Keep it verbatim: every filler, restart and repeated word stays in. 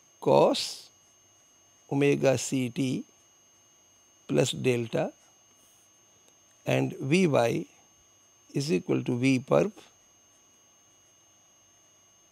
cos omega ct plus delta, and Vy is equal to V perp